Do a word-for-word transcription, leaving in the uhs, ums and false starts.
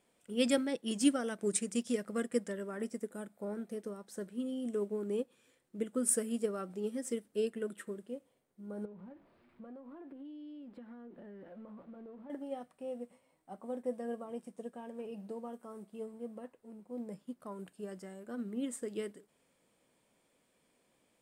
ये जब मैं इजी वाला पूछी थी कि अकबर के दरबारी चित्रकार कौन थे, तो आप सभी लोगों ने बिल्कुल सही जवाब दिए हैं, सिर्फ एक लोग छोड़ के, मनोहर। मनोहर भी जहाँ मनोहर भी आपके अकबर के दरबारी चित्रकार में एक दो बार काम किए होंगे, बट उनको नहीं काउंट किया जाएगा। मीर सैयद